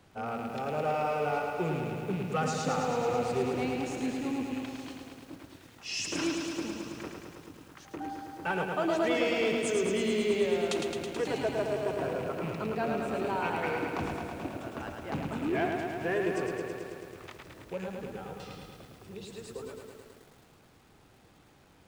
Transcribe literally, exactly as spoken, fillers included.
Und Wasser. Sprich. Hallo, sprich zu mir. Am ganzen Leib. Ja, then it's okay. What happened now? Finish this one.